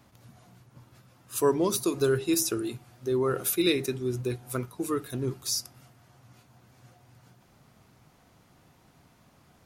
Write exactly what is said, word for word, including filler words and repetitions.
For most of their history, they were affiliated with the Vancouver Canucks.